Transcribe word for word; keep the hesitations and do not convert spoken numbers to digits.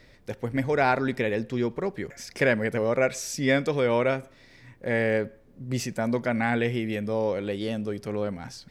después mejorarlo y crear el tuyo propio. Créeme que te voy a ahorrar cientos de horas eh, visitando canales y viendo, leyendo y todo lo demás.